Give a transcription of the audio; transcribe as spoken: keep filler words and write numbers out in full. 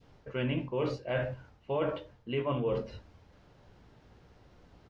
training course at Fort Leavenworth.